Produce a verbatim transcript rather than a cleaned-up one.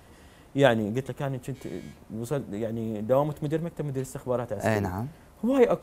يعني قلت لك انا كنت وصلت يعني داومت مدير مكتب مدير استخبارات عسكريه. اي نعم. هواي